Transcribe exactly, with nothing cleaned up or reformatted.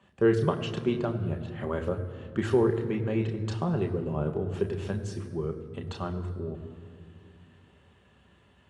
There is much to be done yet, however, before it can be made entirely reliable for defensive work in time of war.